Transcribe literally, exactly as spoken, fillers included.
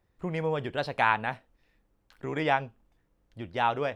พรุ่งนี้มึงมาหยุดราชการนะรู้หรือยังหยุดยาวด้วย